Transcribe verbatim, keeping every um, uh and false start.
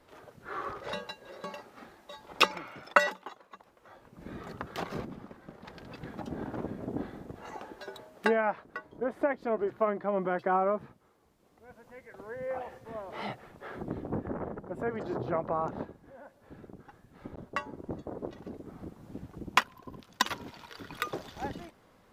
Yeah, this section will be fun coming back out of. We have to take it real slow. Let's say we just jump off.